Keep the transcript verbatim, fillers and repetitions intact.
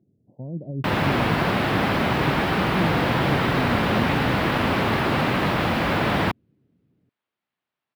hard ice cream.